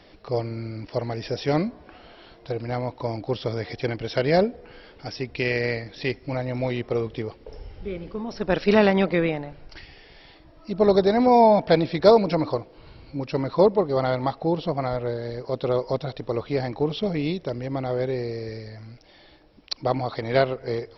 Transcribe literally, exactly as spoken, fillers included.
Con formalización terminamos con cursos de gestión empresarial, así que sí, un año muy productivo. Bien, ¿y cómo se perfila el año que viene? Y por lo que tenemos planificado, mucho mejor. Mucho mejor porque van a haber más cursos, van a haber eh, otro, otras tipologías en cursos y también van a haber, eh, vamos a generar eh,